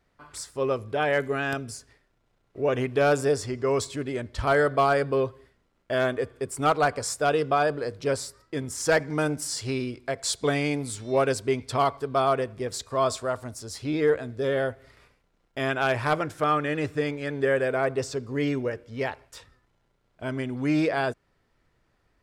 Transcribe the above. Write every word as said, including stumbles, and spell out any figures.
full of diagrams. What he does is he goes through the entire Bible, and it, it's not like a study Bible. It just, in segments, he explains what is being talked about. It gives cross-references here and there. And I haven't found anything in there that I disagree with yet. I mean, we as